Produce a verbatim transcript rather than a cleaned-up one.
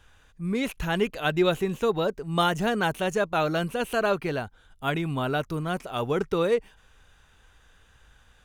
मी स्थानिक आदिवासींसोबत माझ्या नाचाच्या पावलांचा सराव केला आणि मला तो नाच आवडतोय.